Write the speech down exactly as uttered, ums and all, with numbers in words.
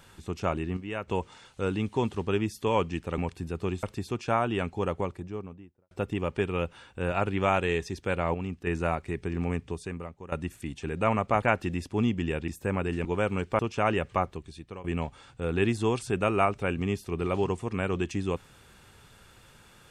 sociali. Rinviato eh, l'incontro previsto oggi tra ammortizzatori sociali, ancora qualche giorno di trattativa per eh, arrivare, si spera, a un'intesa che per il momento sembra ancora difficile. Da una parte disponibili al sistema degli governo e patto sociali a patto che si trovino eh, le risorse, dall'altra il ministro del lavoro Fornero deciso